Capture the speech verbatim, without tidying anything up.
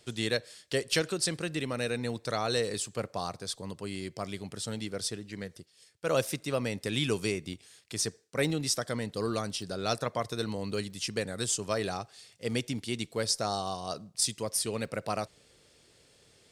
dire che cerco sempre di rimanere neutrale e super partes quando poi parli con persone di diversi reggimenti, però effettivamente lì lo vedi che se prendi un distaccamento, lo lanci dall'altra parte del mondo e gli dici bene adesso vai là e metti in piedi questa situazione preparata